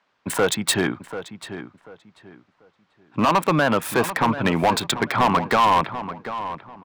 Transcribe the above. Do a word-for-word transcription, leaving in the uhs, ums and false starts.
thirty-two. thirty-two. thirty-two. None of the men of Fifth Company wanted to become a guard.